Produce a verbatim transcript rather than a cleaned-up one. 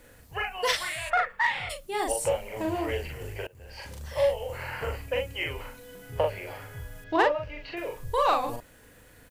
Yes. Well done, you're really, really good at this. Oh, thank you. Love you. What? I love you too. Whoa.